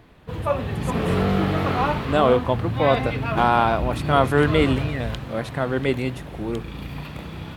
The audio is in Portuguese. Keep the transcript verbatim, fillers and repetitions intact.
Não, eu compro bota. Ah, eu acho que é uma vermelhinha. Eu acho que é uma vermelhinha de couro.